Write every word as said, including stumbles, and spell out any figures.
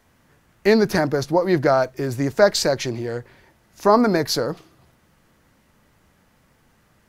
in the Tempest, what we've got is the effects section here from the mixer.